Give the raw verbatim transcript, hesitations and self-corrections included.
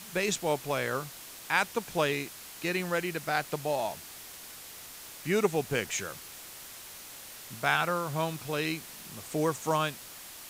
baseball player at the plate getting ready to bat the ball. Beautiful picture. Batter, home plate, the forefront,